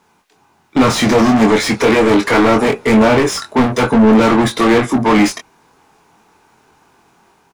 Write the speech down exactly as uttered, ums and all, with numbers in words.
La ciudad universitaria de Alcalá de Henares cuenta con un largo historial futbolístico.